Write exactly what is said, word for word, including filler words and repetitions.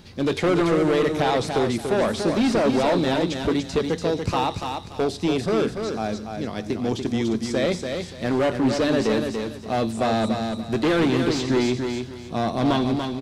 And the turnover rate of cows, thirty-four. So these are well-managed, pretty typical top Holstein herds, uh, you know, I think most of you would say, and representative of um, the dairy industry uh, among